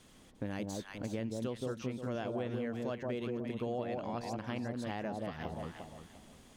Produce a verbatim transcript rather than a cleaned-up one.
The Knights, again, still searching for that win here. Fletch Baiting with the goal, and Austin Heinrichs had us five.